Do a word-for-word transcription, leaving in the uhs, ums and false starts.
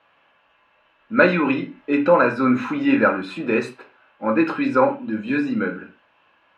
Mayuri étend la zone fouillée vers le sud-est en détruisant de vieux immeubles.